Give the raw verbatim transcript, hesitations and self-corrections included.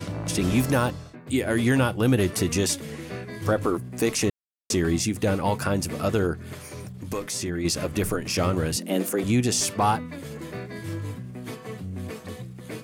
You've not, or you're not limited to just prepper fiction series. You've done all kinds of other book series of different genres, and for you to spot